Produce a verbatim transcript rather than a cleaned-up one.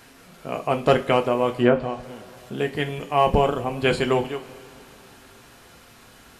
अंतर का दावा किया था, लेकिन आप और हम जैसे लोग जो